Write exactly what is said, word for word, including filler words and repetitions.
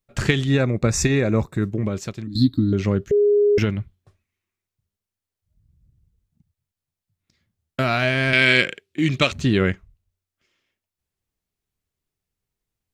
très lié à mon passé, alors que bon, bah, certaines musiques, euh, j'aurais pu jeune. Euh, une partie, ouais.